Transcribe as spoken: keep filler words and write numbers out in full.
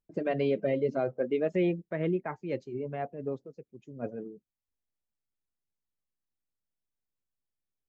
से मैंने ये पहली सॉल्व कर दी। वैसे ये पहेली काफी अच्छी थी, मैं अपने दोस्तों से पूछूंगा जरूर।